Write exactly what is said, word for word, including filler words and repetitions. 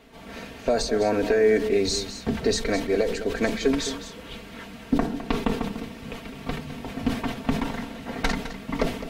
First thing we want to do is disconnect the electrical connections.